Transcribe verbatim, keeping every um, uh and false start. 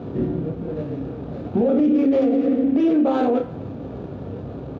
मोदी जी ने तीन बार